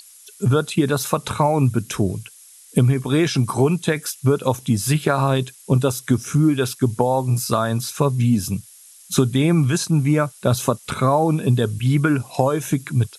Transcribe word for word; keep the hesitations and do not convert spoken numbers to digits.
wird hier das Vertrauen betont. Im hebräischen Grundtext wird auf die Sicherheit und das Gefühl des Geborgenseins verwiesen. Zudem wissen wir, dass Vertrauen in der Bibel häufig mit